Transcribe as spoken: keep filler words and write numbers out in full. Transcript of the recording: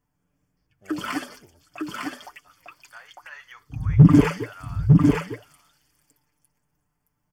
大体旅行行きたら